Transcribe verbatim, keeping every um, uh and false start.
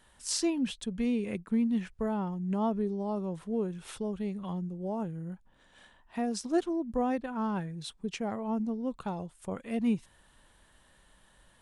It seems to be a greenish-brown, knobby log of wood floating on the water, has little bright eyes which are on the lookout for anything.